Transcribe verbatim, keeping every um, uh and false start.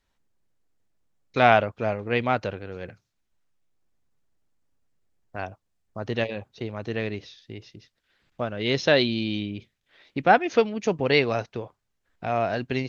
Claro, claro, Grey Matter creo que era. Claro. Materia, gr- sí, materia gris, sí, sí. Sí. Bueno, y esa y... Y para mí fue mucho por ego esto. Ah, al